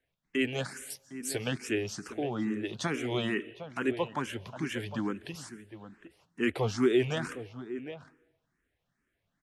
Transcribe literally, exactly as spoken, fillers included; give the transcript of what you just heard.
Et Nerf, ce mec, c'est c'est trop. il- Tu vois, je jouais. À l'époque, moi, je jouais beaucoup aux jeux vidéo One Piece. Et quand je jouais Ener,